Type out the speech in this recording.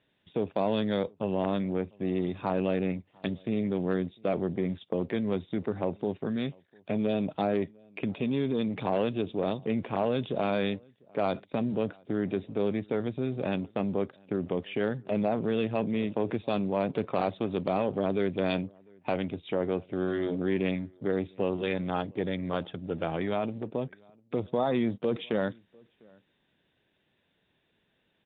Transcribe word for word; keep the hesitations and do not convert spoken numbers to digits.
So following a, along with the highlighting and seeing the words that were being spoken was super helpful for me. And then I continued in college as well. In college, I got some books through Disability Services and some books through Bookshare, and that really helped me focus on what the class was about rather than having to struggle through reading very slowly and not getting much of the value out of the books. Before I used Bookshare,